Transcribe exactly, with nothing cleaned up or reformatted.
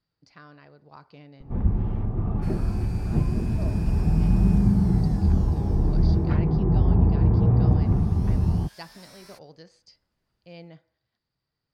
town, I would walk in and push. You gotta keep going. You gotta keep going. I'm definitely the oldest in